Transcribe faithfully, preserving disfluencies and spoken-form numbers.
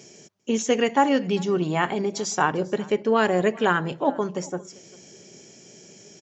Il segretario di giuria è necessario per effettuare reclami o contestazioni.